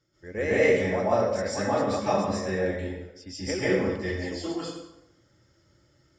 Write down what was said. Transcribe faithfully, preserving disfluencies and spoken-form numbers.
Kui reeglina vaadatakse vanust hammaste järgi, siis Helmutil niisugust